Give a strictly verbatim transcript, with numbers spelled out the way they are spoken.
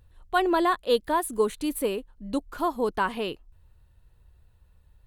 पण मला एकाच गोष्टीचे दुःख होत आहे.